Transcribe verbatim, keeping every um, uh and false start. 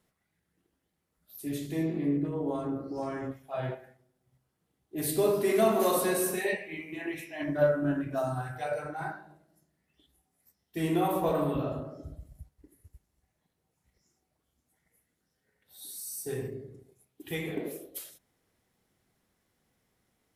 Sixteen into one point five. इसको तीनों process से इंडियन स्टैंडर्ड में निकालना है। क्या करना है? तीनों फॉर्मूला से, ठीक है।